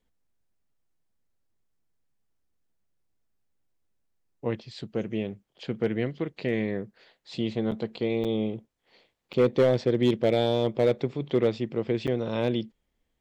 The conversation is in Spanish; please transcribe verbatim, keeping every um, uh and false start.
Oye, súper bien, súper bien porque sí se nota que, que te va a servir para, para tu futuro así profesional y